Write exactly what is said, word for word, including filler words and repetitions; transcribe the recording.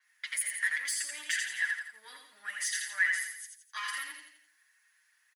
is an understory tree of cool, moist forests, often